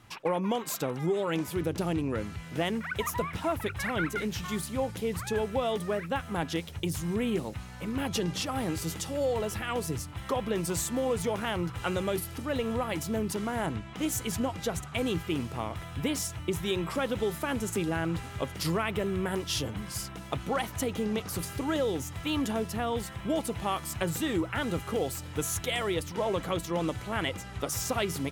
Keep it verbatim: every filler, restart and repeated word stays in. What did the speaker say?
or a monster roaring through the dining room, then it's the perfect time to introduce your kids to a world where that magic is real. Imagine giants as tall as houses, goblins as small as your hand, and the most thrilling rides known to man. This is not just any theme park. This is the incredible fantasy land of Dragon Mansions. A breathtaking mix of thrills, themed hotels, water parks, a zoo, and of course, the scariest roller coaster on the planet, the Seismic